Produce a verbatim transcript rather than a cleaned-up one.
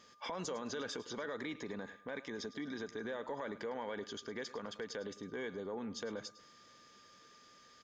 Hanso on selles suhtes väga kriitiline, märkides, et üldiselt ei tea kohalike omavalitsuste keskkonnaspetsialistid ööd ega und sellest.